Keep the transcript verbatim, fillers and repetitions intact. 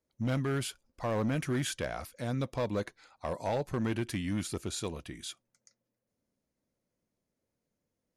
Members, parliamentary staff, and the public are all permitted to use the facilities.